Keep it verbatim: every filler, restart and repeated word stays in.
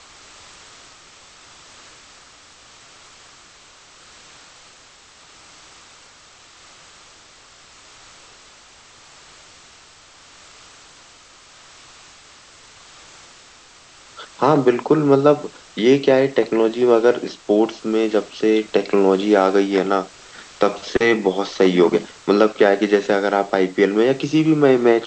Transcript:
हाँ, बिल्कुल मतलब ये क्या है टेक्नोलॉजी में अगर स्पोर्ट्स में जब से टेक्नोलॉजी आ गई है ना तब से बहुत सही हो गया। मतलब क्या है कि जैसे अगर आप आईपीएल में या किसी भी मैच